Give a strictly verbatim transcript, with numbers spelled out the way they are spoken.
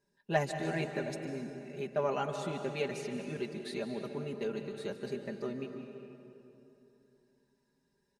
lähestyy riittävästi, niin ei tavallaan ole syytä viedä sinne yrityksiä muuta kuin niitä yrityksiä, jotka sitten toimii